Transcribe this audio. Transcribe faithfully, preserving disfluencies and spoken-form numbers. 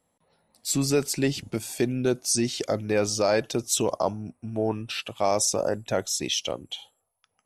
Zusätzlich befindet sich an der Seite zur Ammonstraße ein Taxistand.